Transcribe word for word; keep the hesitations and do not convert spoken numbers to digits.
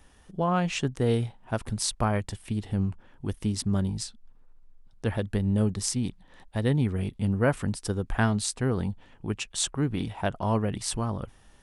Why should they have conspired to feed him with these moneys? There had been no deceit, at any rate in reference to the pound sterling which Scrooby had already swallowed.